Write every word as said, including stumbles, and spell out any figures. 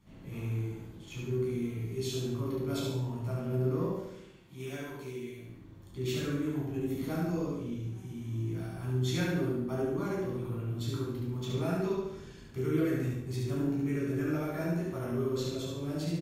Eh, yo creo que eso en el corto plazo vamos a estar hablándolo y es algo que, que ya lo venimos planificando y, y a, anunciando en varios lugares, porque con el Consejo estuvimos charlando, pero obviamente necesitamos primero tener la vacante para luego hacer las ordenancias